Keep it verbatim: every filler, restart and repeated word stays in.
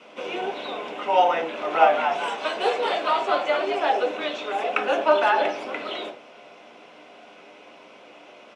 crawling around us. But this one is also down inside the fridge, right? Let's put that in.